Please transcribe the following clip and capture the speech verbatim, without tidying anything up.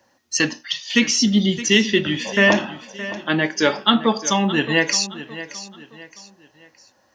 Cette flexibilité fait du fer un acteur important des réactions.